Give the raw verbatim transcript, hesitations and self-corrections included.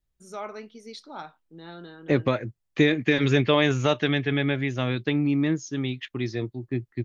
desordem que existe lá. Não, não, não, não. Epá, te- temos então exatamente a mesma visão. Eu tenho imensos amigos, por exemplo, que, que